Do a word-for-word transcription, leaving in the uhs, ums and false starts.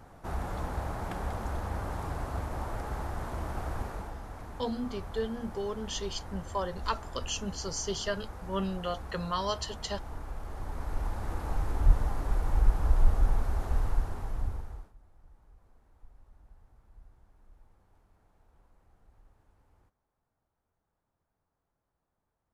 Um die dünnen Bodenschichten vor dem Abrutschen zu sichern, wurden dort gemauerte Terrassen